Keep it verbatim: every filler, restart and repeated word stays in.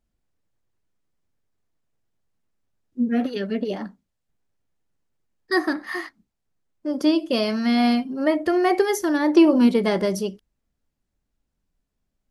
बढ़िया बढ़िया। ठीक है, मैं मैं तुम मैं तुम्हें सुनाती हूँ मेरे दादाजी की।